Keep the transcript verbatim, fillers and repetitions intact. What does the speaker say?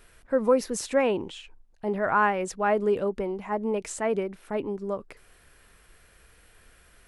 Her voice was strange, and her eyes, widely opened, had an excited, frightened look.